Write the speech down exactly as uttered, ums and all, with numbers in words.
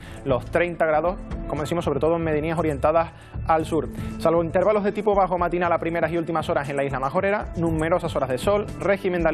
los treinta grados, como decimos, sobre todo en medianías orientadas al sur. Salvo intervalos de tipo bajo matinal a primeras y últimas horas en la isla majorera, numerosas horas de sol, régimen de